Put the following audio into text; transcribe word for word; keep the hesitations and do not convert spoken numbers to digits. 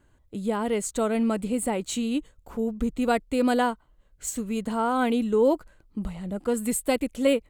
या रेस्टॉरंटमध्ये जायची खूप भीती वाटतेय मला. सुविधा आणि लोक भयानकच दिसतायत इथले.